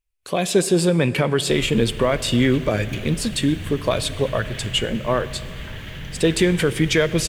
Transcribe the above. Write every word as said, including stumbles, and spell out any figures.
Classicism in Conversation is brought to you by the Institute for Classical Architecture and Art. Stay tuned for future episodes.